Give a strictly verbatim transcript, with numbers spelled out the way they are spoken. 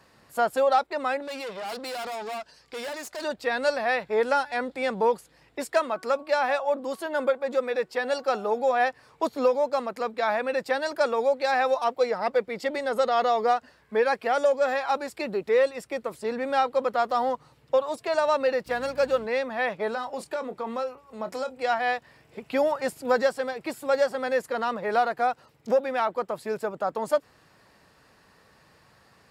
साथ से। और आपके माइंड में ये ख्याल भी आ रहा होगा कि यार इसका जो चैनल है हेला एम टी एम बॉक्स, इसका मतलब क्या है, और दूसरे नंबर पे जो मेरे चैनल का लोगो है उस लोगो का मतलब क्या है। मेरे चैनल का लोगो क्या है वो आपको यहाँ पे पीछे भी नज़र आ रहा होगा, मेरा क्या लोगो है। अब इसकी डिटेल, इसकी तफसील भी मैं आपको बताता हूँ। और उसके अलावा मेरे चैनल का जो नेम है हेला, उसका मुकम्मल मतलब क्या है, क्यों इस वजह से मैं किस वजह से मैंने इसका नाम हेला रखा, वो भी मैं आपको तफसील से बताता हूँ। सब